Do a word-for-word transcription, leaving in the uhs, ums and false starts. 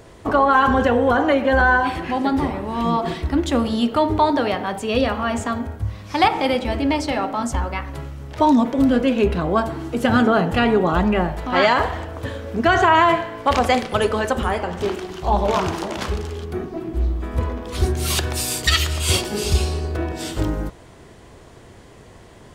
夠啊，我就會揾你㗎啦。冇問題喎，咁做義工幫到人啊，自己又開心。係咧，你哋仲有啲咩需要我幫手㗎？幫我幫咗啲氣球啊！你陣間老人家要玩㗎。係啊，唔該晒。伯伯姐，我哋過去執下啲凳先。哦，好啊。